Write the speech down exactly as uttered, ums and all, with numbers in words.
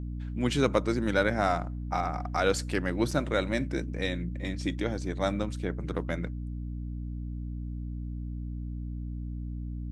muchos zapatos similares a, a, a los que me gustan realmente en, en sitios así randoms que de pronto lo venden.